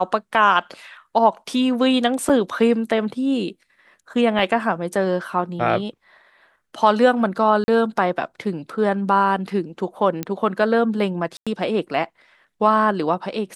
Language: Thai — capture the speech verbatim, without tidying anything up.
เขาประกาศออกทีวีหนังสือพิมพ์เต็มที่คือยังไงก็หาไม่เจอคราวนี้ครับพอเรื่องมันก็เริ่มไปแบบถึงเพื่อนบ้านถึงทุกคนทุกคนก็เริ่มเล็งมาที่พระเอกแล้วว่าหรือว่าพระเอก